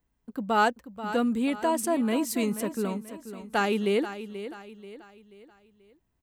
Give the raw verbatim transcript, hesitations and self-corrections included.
बात गम्भीरतासँ नहि सुनि सकलहुँ ताहि लेल।